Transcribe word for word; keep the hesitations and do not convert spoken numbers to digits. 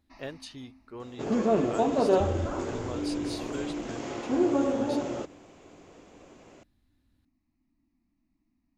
Antigone Hamilton's first member to the